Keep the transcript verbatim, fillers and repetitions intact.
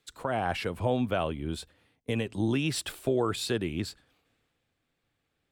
crash of home values in at least four cities.